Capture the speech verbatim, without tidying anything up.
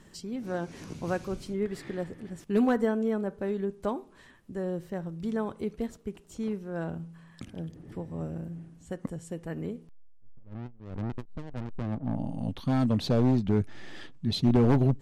On va continuer puisque la, la, le mois dernier, on n'a pas eu le temps de faire bilan et perspective euh, pour euh, cette, cette année. On est en, en train, dans le service, de, d'essayer de regrouper